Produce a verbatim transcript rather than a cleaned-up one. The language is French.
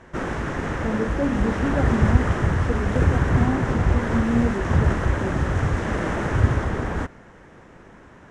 Dans le texte de gouvernance sur le développement et désigner les